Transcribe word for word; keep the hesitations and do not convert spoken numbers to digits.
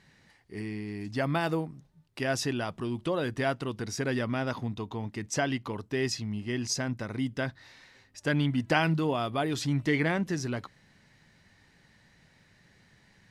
eh, llamado que hace la productora de teatro Tercera Llamada junto con Quetzali Cortés y Miguel Santa Rita. Están invitando a varios integrantes de la